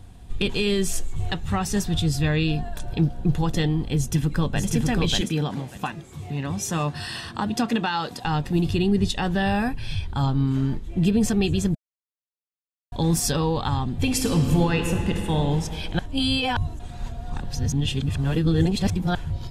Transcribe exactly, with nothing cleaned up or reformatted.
It is a process which is very important, it's difficult, but at the same time it should be a lot more fun, you know. So I'll be talking about uh, communicating with each other, um, giving some maybe some also um, things to avoid, some pitfalls. And yeah,